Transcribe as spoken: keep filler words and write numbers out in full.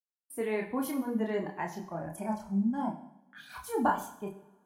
를 보신 분들은 아실 거예요. 제가 정말 아주 맛있게